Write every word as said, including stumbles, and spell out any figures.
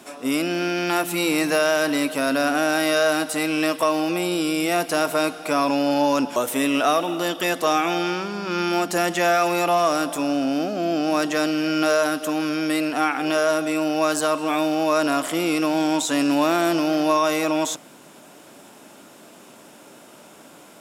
إن في ذلك لآيات لقوم يتفكرون وفي الأرض قطع متجاورات وجنات من أعناب وزرع ونخيل صنوان وغير